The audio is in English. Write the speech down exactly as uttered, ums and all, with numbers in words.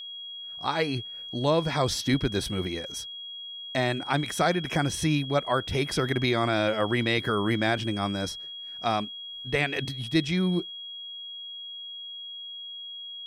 I love how stupid this movie is. And I'm excited to kind of see what our takes are going to be on a, a remake or a reimagining on this. Um, Dan, did, did you...